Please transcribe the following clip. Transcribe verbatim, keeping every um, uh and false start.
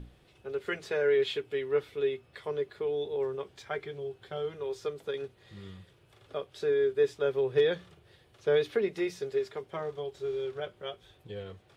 And the print area should be roughly conical or an octagonal cone or something mm. up to this level here. So it's pretty decent. It's comparable to the RepRap. Yeah.